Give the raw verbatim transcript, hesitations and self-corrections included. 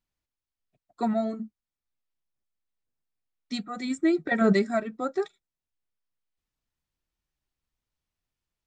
como un tipo Disney, pero de Harry Potter.